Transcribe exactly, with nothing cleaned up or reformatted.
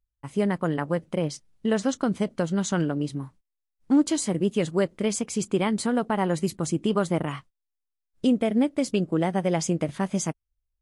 relaciona con la web tres, los dos conceptos no son lo mismo. Muchos servicios web tres existirán solo para los dispositivos de R A. Internet desvinculada de las interfaces